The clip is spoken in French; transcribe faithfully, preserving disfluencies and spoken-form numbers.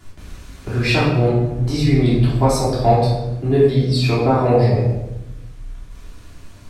Rue Charbon, dix-huit mille trois cent trente Neuvy-sur-Barangeon